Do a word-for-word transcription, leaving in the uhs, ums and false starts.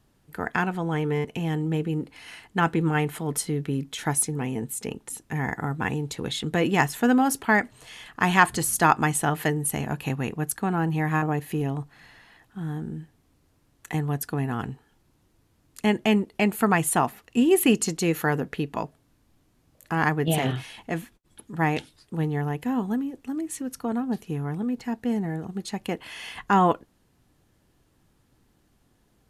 or out of alignment, and maybe not be mindful to be trusting my instincts or, or my intuition. But yes, for the most part, I have to stop myself and say, okay, wait, what's going on here? How do I feel? Um, and what's going on? And, and, and for myself, easy to do for other people. I would yeah. say if, right. When you're like, oh, let me, let me see what's going on with you, or let me tap in, or let me check it out.